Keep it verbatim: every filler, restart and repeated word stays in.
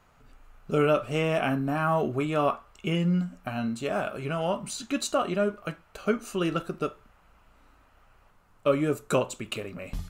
Load it up here, and now we are in. And yeah, you know what? It's a good start. You know, I hopefully look at the... Oh, you have got to be kidding me.